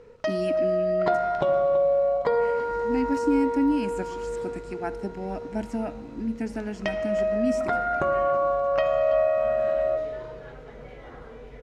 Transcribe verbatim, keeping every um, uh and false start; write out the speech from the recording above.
I, mm, no i właśnie to nie jest zawsze wszystko takie łatwe, bo bardzo mi też zależy na tym, żeby mieć taki